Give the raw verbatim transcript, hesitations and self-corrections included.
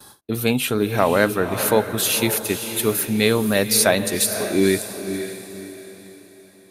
Eventually, however, the focus shifted to a female mad scientist with